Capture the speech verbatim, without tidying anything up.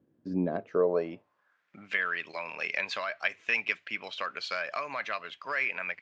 is naturally very lonely. And so I, I think if people start to say, oh, my job is great and I'm making